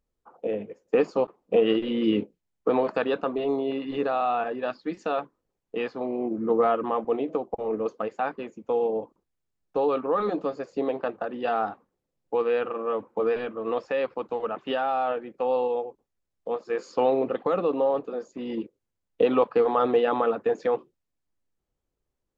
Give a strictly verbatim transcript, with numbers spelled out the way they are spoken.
eh, eso. Eh, y pues me gustaría también i- ir a, ir a Suiza. Es un lugar más bonito con los paisajes y todo, todo el rollo. Entonces sí me encantaría poder, poder, no sé, fotografiar y todo. Entonces son recuerdos, ¿no? Entonces sí es lo que más me llama la atención.